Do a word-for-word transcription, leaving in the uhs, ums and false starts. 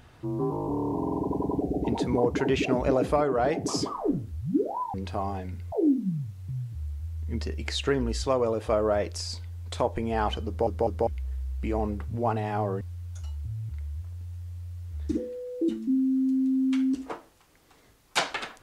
into more traditional L F O rates, in time into extremely slow L F O rates, topping out at the bottom beyond one hour.